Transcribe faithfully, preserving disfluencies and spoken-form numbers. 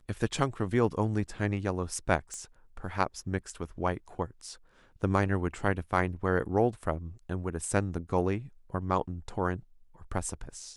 If the chunk revealed only tiny yellow specks, perhaps mixed with white quartz, the miner would try to find where it rolled from and would ascend the gully or mountain torrent or precipice.